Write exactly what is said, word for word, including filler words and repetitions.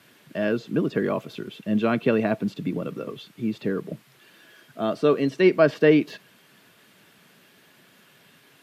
as military officers, and John Kelly happens to be one of those. He's terrible. Uh, so in State by State,